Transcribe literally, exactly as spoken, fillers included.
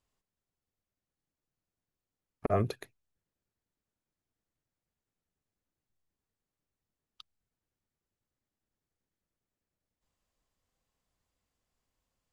فهمتك.